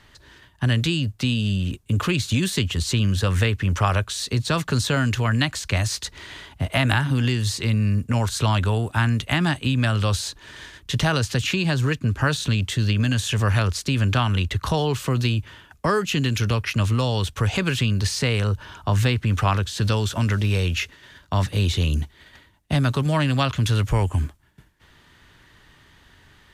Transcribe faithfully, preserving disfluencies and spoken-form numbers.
And indeed, the increased usage, it seems, of vaping products, it's of concern to our next guest, uh, Emma, who lives in North Sligo. And Emma emailed us to tell us that she has written personally to the Minister for Health, Stephen Donnelly, to call for the urgent introduction of laws prohibiting the sale of vaping products to those under the age of eighteen. Emma, good morning and welcome to the programme.